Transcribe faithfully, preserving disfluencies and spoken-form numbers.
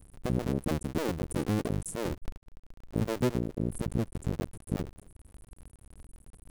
They had nothing to do but to eat and sleep, and they didn't even think to take a think.